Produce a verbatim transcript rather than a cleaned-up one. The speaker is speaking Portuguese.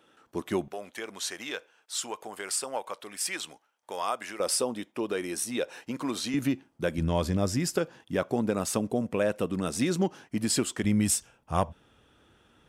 porque o bom termo seria sua conversão ao catolicismo, com a abjuração de toda a heresia, inclusive da gnose nazista e a condenação completa do nazismo e de seus crimes.